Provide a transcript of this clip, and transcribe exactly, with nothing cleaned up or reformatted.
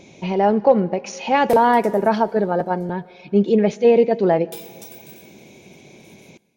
Mehele on kombeks headel aegadel raha kõrvale panna ning investeerida tulevik.